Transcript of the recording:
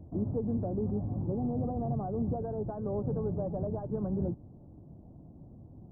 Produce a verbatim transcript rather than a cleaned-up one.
बीस से एक दिन पहले थी, लेकिन ये भाई मैंने मालूम किया अगर एक आध लोगों से तो पता चला कि आज में मंडी लगी।